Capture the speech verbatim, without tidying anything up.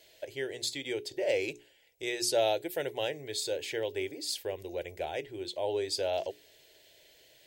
Here in studio today is a good friend of mine, Miss uh, Cheryl Davies from The Wedding Guide, who is always uh,